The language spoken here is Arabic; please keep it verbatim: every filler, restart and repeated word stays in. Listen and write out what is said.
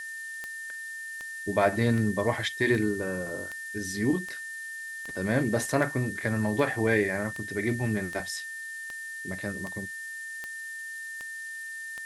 وبعدين بروح اشتري ال- الزيوت. تمام. بس انا كنت كان الموضوع هوايه، يعني انا كنت بجيبهم لنفسي. ما كان ما كنت